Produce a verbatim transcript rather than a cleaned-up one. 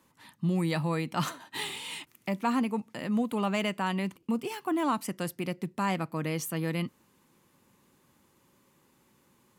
muija hoitaa. Että vähän niin kuin mutulla vedetään nyt. Mutta ihan kun ne lapset olisi pidetty päiväkodeissa, joiden